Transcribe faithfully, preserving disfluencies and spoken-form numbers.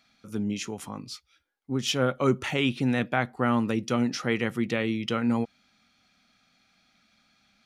the mutual funds, which are opaque in their background. They don't trade every day. You don't know.